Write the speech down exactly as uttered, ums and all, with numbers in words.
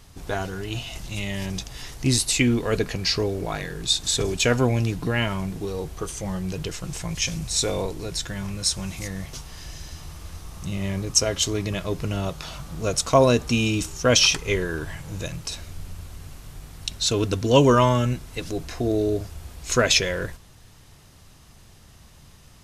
battery, and these two are the control wires, so whichever one you ground will perform the different function. So let's ground this one here, and it's actually going to open up, let's call it the fresh air vent. So with the blower on, it will pull fresh air,